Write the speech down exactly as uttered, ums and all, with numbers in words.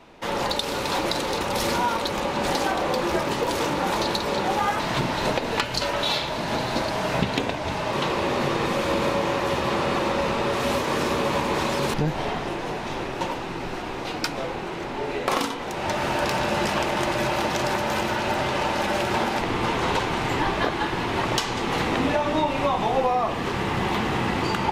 이거 먹어봐.